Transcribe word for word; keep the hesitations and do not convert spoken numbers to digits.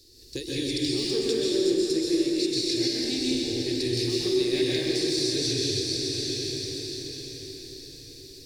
that used counterterrorism techniques to track people and to counter the activists' position.